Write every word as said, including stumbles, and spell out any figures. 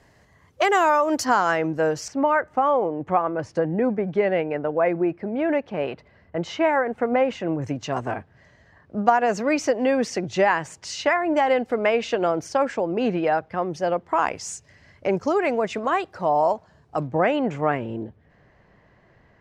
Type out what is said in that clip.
In our own time, the smartphone promised a new beginning in the way we communicate and share information with each other. But as recent news suggests, sharing that information on social media comes at a price, including what you might call a brain drain.